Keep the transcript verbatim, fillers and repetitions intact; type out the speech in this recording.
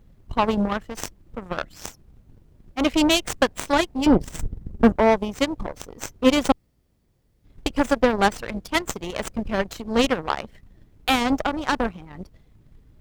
polymorphous perverse. And if he makes but slight use of all these impulses, it is because of their lesser intensity as compared to later life, and, on the other hand,